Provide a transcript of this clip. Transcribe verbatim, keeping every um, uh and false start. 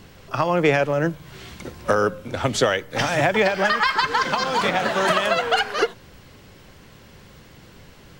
How long have you had Leonard? Or, I'm sorry, have you had Leonard? How long have you had Ferdinand?